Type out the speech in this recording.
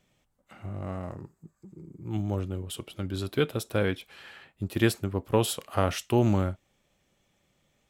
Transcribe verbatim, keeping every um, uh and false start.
Можно его, собственно, без ответа оставить. Интересный вопрос, а что мы